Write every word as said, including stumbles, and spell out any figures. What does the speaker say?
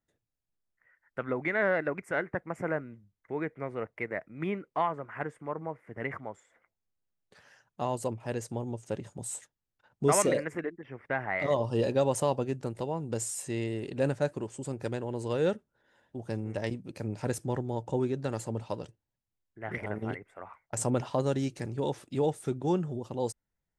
طب لو جينا لو جيت سألتك مثلا في وجهة نظرك كده، مين أعظم حارس مرمى في تاريخ مصر؟ اعظم حارس مرمى في تاريخ مصر. طبعا بص، من الناس اللي أنت شفتها يعني. اه هي اجابه صعبه جدا طبعا، بس اللي انا فاكره خصوصا كمان وانا صغير، وكان مم. لعيب، كان حارس مرمى قوي جدا، عصام الحضري. لا خلاف عليه يعني بصراحة. عصام الحضري كان يقف يقف في الجون هو خلاص.